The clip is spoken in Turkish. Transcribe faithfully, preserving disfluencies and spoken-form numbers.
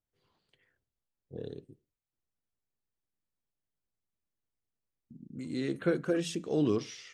E, bir ka- karışık olur.